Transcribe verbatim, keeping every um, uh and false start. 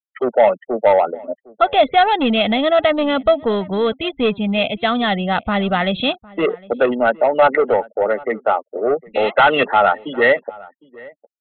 ချိုးပေါ်ချိုးပေါ်ပါလေဟုတ်ကဲ့ဆရာတို့အနေနဲ့နိုင်ငံတော်တိုင်ပင်ခံပုဂ္ဂိုလ်ကိုသိစေခြင်းတဲ့အကြောင်းအရာတွေကဘာတွေပါလဲရှင်ဒီပထမမှာတောင်းတလွတ်တော်ခေါ်တဲ့ကိစ္စကိုဟိုတားမြစ်ထားတာရှိတယ်